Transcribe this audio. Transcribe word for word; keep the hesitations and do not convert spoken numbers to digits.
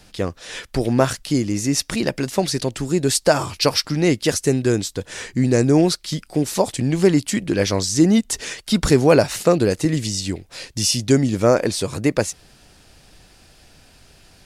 Pour marquer les esprits, la plateforme s'est entourée de stars, George Clooney et Kirsten Dunst. Une annonce qui conforte une nouvelle étude de l'agence Zenith qui prévoit la fin de la télévision. D'ici deux mille vingt, elle sera dépassée.